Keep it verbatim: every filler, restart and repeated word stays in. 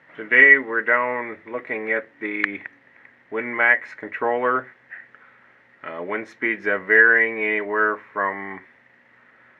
Today we're down looking at the WinMax controller. Uh, wind speeds are varying anywhere from